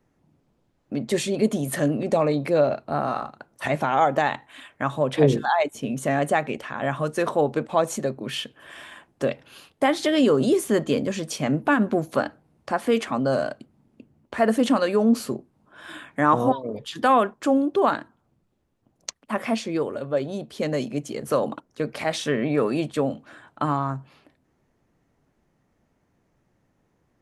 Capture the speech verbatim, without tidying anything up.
就是一个底层遇到了一个呃财阀二代，然后产生了嗯爱情，想要嫁给他，然后最后被抛弃的故事。对，但是这个有意思的点就是前半部分它非常的拍的非常的庸俗，然后哦，直到中段，它开始有了文艺片的一个节奏嘛，就开始有一种啊、